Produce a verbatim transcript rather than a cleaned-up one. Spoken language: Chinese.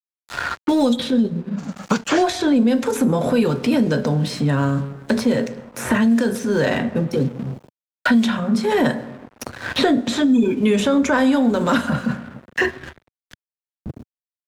卧室里卧室里面不怎么会有电的东西啊，而且三个字哎，有点很常见，是是女女生专用的吗？